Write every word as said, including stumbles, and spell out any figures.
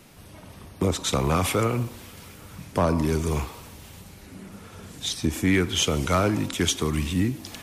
Μας ξανάφεραν πάλι εδώ στη θεία του Σαγκάλη και στο Οργή